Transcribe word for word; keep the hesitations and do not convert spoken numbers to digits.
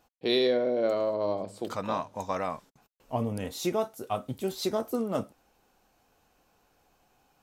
へえ、あ、そうかな、わからん。あのね、しがつ、あ、一応しがつにな